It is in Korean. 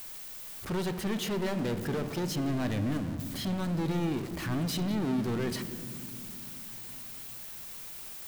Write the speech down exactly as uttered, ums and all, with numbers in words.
프로젝트를 최대한 매끄럽게 진행하려면 팀원들이 당신의 의도를